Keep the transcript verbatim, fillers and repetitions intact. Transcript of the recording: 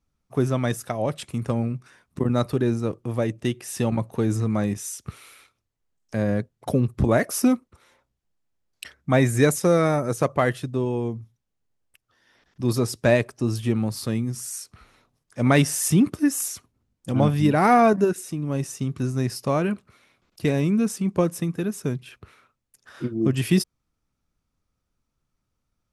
coisa mais caótica, então, por natureza, vai ter que ser uma coisa mais é, complexa. Mas essa, essa parte do, dos aspectos de emoções é mais simples, é uma Uhum. virada, assim, mais simples na história, que ainda assim pode ser interessante. O E, difícil